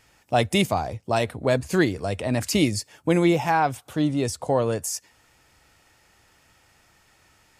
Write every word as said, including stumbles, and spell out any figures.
like DeFi, like Web three, like N F Ts, when we have previous correlates